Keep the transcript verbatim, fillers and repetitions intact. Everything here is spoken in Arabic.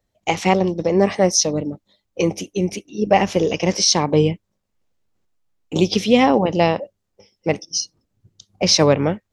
آه فعلا، بما ان رحنا للشاورما، انت انت ايه بقى في الاكلات الشعبيه؟ ليكي فيها ولا مالكيش؟ الشاورما.